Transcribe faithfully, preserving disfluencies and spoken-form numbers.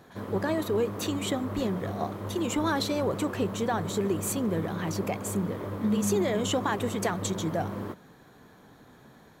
我刚刚有所谓听声辨人哦，听你说话的声音，我就可以知道你是理性的人还是感性的人。理性的人说话就是这样直直的。